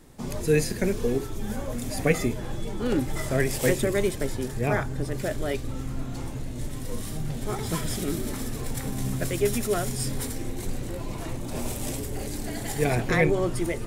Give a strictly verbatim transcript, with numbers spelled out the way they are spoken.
So this is kind of cold. Spicy. Mm. It's already spicy. It's already spicy. Yeah. Because I put like hot sauce in. But they give you gloves. Yeah. I, I will do it.